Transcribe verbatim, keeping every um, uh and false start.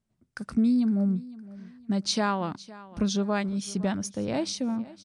как минимум начало проживания себя настоящего